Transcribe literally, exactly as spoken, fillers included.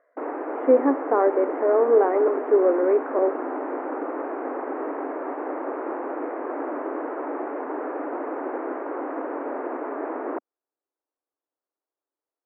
She has started her own line of jewelry called